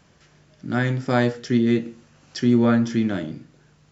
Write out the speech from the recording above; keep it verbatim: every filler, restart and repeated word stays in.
nine five three eight three one three nine